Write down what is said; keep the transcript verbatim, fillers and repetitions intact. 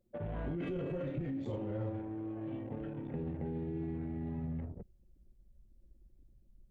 We're doing a Freddie King song now.